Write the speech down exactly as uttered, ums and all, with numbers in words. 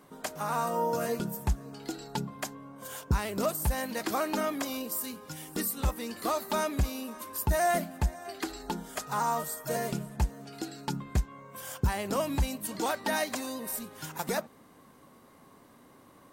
I'll wait. I no send economy. See, this loving cover me. Stay, I'll stay. I no mean to bother you. See, I get